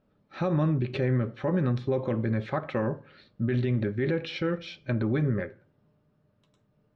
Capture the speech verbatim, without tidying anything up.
Hammond became a prominent local benefactor, building the village church and the windmill.